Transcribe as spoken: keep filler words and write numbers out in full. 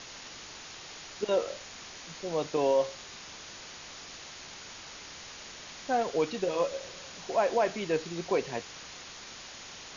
这这么多，但我记得外外币的是不是柜台